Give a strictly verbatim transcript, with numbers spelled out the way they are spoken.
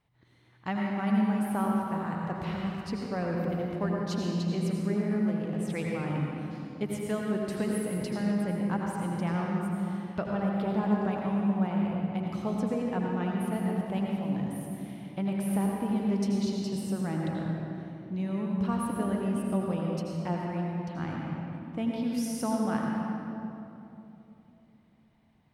I'm reminding myself that the path to growth and important change is rarely a straight line. It's filled with twists and turns and ups and downs, but when I get out of my own way and cultivate a mindset of thankfulness and accept the invitation to surrender, new possibilities await every time. Thank you so much.